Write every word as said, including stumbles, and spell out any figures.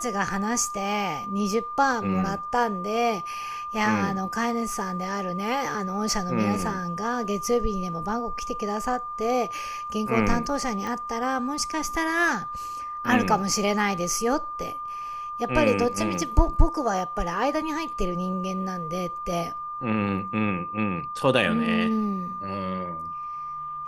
が話して にじゅっパーセント もらったんで、うん、いや、うん、あの飼い主さんであるね、あの御社の皆さんが月曜日にでもバンコク来てくださって銀行担当者に会ったら、うん、もしかしたらあるかもしれないですよって、やっぱりどっちみち、うんうん、僕はやっぱり間に入ってる人間なんでって、うんうんうん、そうだよね、うんうん